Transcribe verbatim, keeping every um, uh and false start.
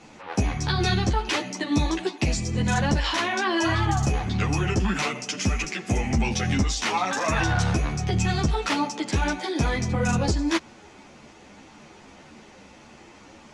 I'll never forget the moment we kissed the night of a high ride. The word that we had to try to keep warm while taking the sky ride. The telephone called, the tore up the line for hours and